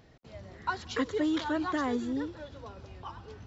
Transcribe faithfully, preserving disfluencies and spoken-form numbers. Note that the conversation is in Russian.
а твои фантазии?